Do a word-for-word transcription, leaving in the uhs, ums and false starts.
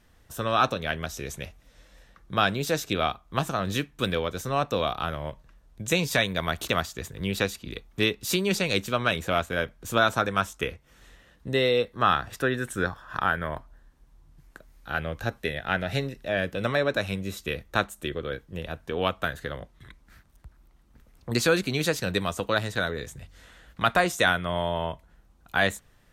その後にありましてですね。まあ入社式はまさかのじゅっぷんで終わって、その後はあの、全社員がまあ来てましてですね、入社式で。で、新入社員が一番前に座らせ、座らされまして、で、まあ一人ずつ、あの、あの、立ってね、あの、返事、えっと、名前呼ばれたら返事して立つっていうことでね、やって終わったんですけども。で、正直入社式のデモはそこら辺しかなくてですね。まあ大してあの、あれ、